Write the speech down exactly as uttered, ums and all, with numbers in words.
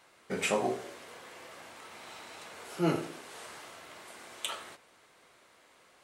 In trouble? Hmm.